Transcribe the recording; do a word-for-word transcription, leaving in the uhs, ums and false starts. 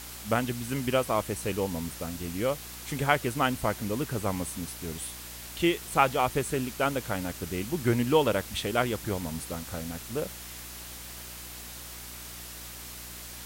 bence bizim biraz A F S'li olmamızdan geliyor. Çünkü herkesin aynı farkındalığı kazanmasını istiyoruz. Ki sadece A F S'lilikten de kaynaklı değil. Bu gönüllü olarak bir şeyler yapıyor olmamızdan kaynaklı.